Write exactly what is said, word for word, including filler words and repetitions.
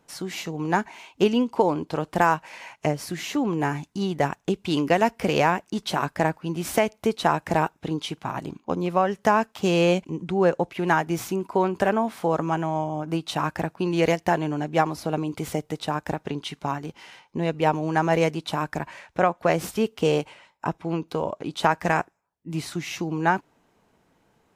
Sushumna, e l'incontro tra eh, Sushumna, Ida e Pingala crea i chakra, quindi sette chakra principali. Ogni volta che due o più nadi si incontrano formano dei chakra, quindi in realtà noi non abbiamo solamente sette chakra principali, noi abbiamo una marea di chakra, però questi che appunto i chakra di Sushumna,